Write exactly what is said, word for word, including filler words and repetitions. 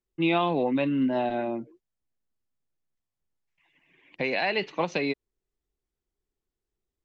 بريطانيا ومن آه، هي قالت خلاص هي